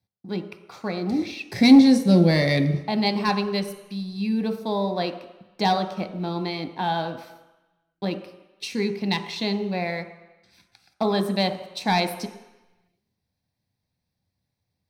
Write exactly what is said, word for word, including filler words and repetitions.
like cringe. Cringe is the word. And then having this beautiful, like delicate moment of like true connection where Elizabeth tries to